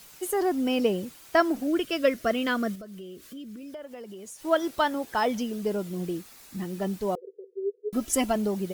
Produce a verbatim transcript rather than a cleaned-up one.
ಪರಿಸರದ ಮೇಲೆ ತಮ್ಮ ಹೂಡಿಕೆಗಳ ಪರಿಣಾಮದ ಬಗ್ಗೆ ಈ ಬಿಲ್ಡರ್‌ಗಳಿಗೆ ಸ್ವಲ್ಪನೂ ಕಾಳಜಿ ಇಲ್ದಿರೋದ್ ನೋಡಿ ನಂಗಂತೂ ಗುಪ್ಸೆ ಬಂದೋಗಿದೆ.